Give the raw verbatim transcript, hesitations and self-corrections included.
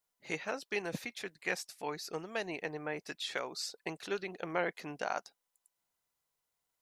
He has been a featured guest voice on many animated shows, including American Dad!